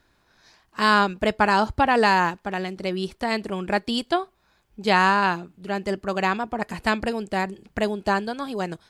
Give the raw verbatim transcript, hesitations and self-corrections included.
um, preparados para la, para la entrevista dentro de un ratito. Ya durante el programa por acá están preguntar, preguntándonos y bueno,